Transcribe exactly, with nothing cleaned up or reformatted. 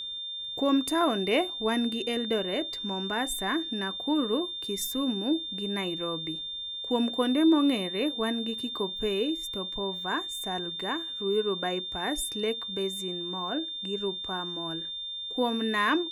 Kuom taonde, wan gi Eldoret, Mombasa, Nakuru, Kisumu gi Nairobi. Kuom kuonde mong'ere, wan gi Kikopey, Stopover, Salga, Ruiru Bypass, Lake Basin Mall gi Rupa Mall. Kuom nam,